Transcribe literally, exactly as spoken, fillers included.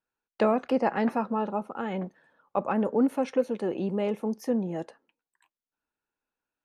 Dort geht er einfach mal drauf ein, ob eine unverschlüsselte E-Mail funktioniert.